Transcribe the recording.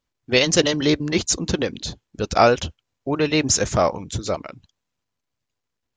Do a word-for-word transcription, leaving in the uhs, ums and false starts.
Wer in seinem Leben nichts unternimmt, wird alt, ohne Lebenserfahrung zu sammeln.